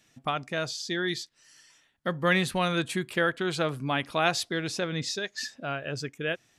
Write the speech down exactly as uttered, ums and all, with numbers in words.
podcast series. Bernie's one of the true characters of my class, Spirit of seventy-six, uh, as a cadet.